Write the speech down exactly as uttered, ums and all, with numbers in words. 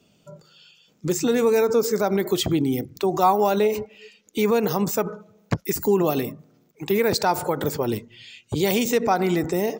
बिस्लरी वगैरह तो उसके सामने कुछ भी नहीं है। तो गांव वाले, इवन हम सब स्कूल वाले, ठीक है ना, स्टाफ क्वार्टर्स वाले, यहीं से पानी लेते हैं